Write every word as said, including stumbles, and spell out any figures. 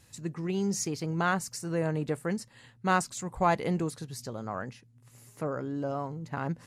So the green setting, masks are the only difference. Masks required indoors because we're still in orange for a long time.